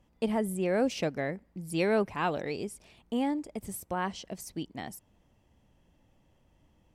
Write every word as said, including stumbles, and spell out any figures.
It has zero sugar, zero calories, and it's a splash of sweetness.